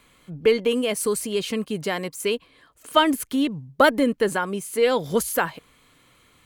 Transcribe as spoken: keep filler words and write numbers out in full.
Building ایسوسی ایشن کی جانب سے فنڈز کی بد انتظامی سے غصہ ہے۔